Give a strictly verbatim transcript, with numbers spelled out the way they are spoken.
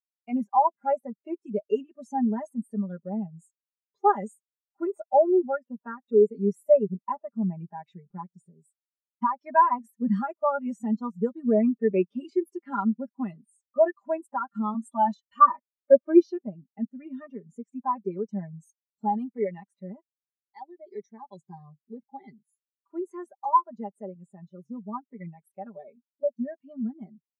and is all priced at fifty to eighty percent less than similar brands. Plus, Quince only works with factories that use safe and ethical manufacturing practices. Pack your bags with high-quality essentials you'll be wearing for vacations to come with Quince. Go to quince.com slash pack for free shipping and three hundred sixty-five day returns. Planning for your next trip? Elevate your travel style with Quince. Quince has all the jet-setting essentials you'll want for your next getaway, like European linen,